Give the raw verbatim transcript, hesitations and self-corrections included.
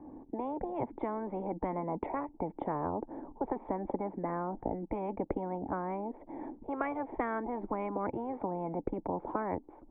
Maybe if Jonesy had been an attractive child with a sensitive mouth and big, appealing eyes, he might have found his way more easily into people's hearts.